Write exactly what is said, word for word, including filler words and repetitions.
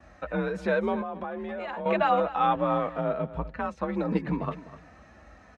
Äh, ist ja immer mal bei mir. Ja, und, genau. Äh, aber äh, Podcast habe ich noch nie gemacht.